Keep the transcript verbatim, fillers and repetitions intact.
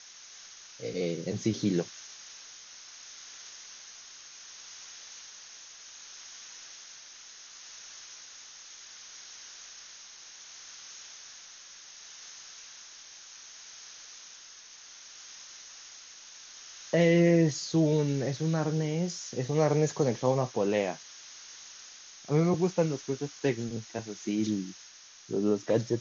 eh, en sigilo. Es un, es un arnés, es un arnés conectado a una polea. A mí me gustan las cosas técnicas así, los, los gadgets